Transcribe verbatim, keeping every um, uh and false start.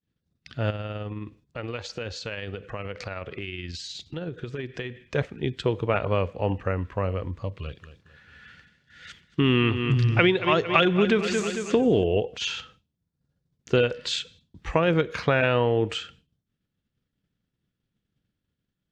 Um, unless they're saying that private cloud is no, because they, they definitely talk about above on-prem, private, and public. Hmm. Mm. I mean, I, I, I would have thought that private cloud